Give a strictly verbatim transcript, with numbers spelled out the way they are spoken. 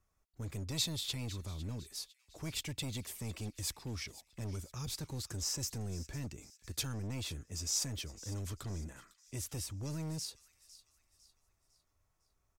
When conditions change without notice, quick strategic thinking is crucial, and with obstacles consistently impending, determination is essential in overcoming them. It's this willingness